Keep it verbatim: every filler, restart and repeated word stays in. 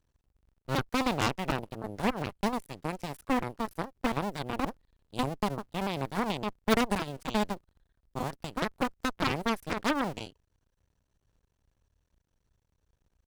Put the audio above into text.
మొక్కలు నాటడానికి ముందు మట్టిని సిద్ధం చేసుకోవడం కోసం పొలం దున్నడం ఎంత ముఖ్యమైనదో నేనెప్పుడూ గ్రహించలేదు. పూర్తిగా కొత్త క్యాన్వాస్ లాగా ఉంది.